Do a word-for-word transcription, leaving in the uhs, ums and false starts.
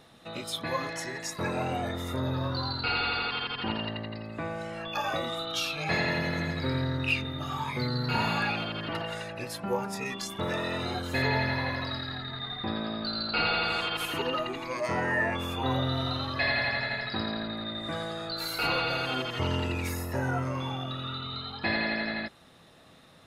It's what it's there for. I've changed my mind. It's what it's there for. Forever.